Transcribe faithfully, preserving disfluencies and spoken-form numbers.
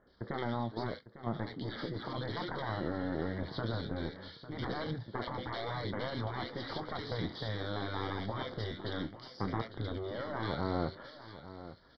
permanence. Ils font des gens comme une espèce de hybride de compagnie hybride. Ouais, je trouve que c'est la boîte qui est peut-être le mieux.